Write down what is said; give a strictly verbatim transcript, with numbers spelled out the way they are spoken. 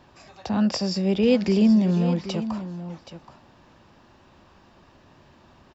танцы зверей длинный мультик